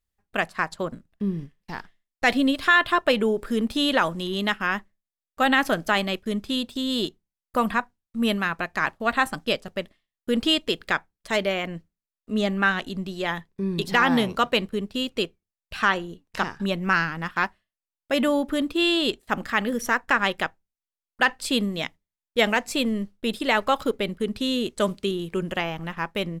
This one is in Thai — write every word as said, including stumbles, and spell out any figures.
ประชาชนอืมค่ะแต่ทีนี้ถ้าถ้าไปดูพื้นที่เหล่านี้นะคะก็น่าสนใจในพื้นที่ที่กองทัพเมียนมาประกาศเพราะว่าถ้าสังเกตจะเป็นพื้นที่ติดกับชายแดนเมียนมาอินเดีย อ, อีกด้านหนึ่งก็เป็นพื้นที่ติดไทยกับเมียนมานะคะไปดูพื้นที่สำคัญก็คือซากายกับรัชชินเนี่ยอย่างรัชชินปีที่แล้วก็คือเป็นพื้นที่โจมตีรุนแรงนะคะเป็น